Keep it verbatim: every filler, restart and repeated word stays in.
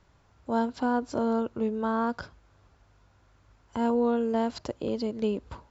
One father remarked, "I will lift it up."